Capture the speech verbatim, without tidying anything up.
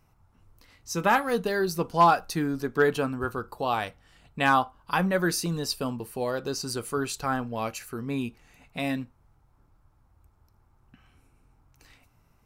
So that right there is the plot to The Bridge on the River Kwai. Now, I've never seen this film before. This is a first time watch for me. And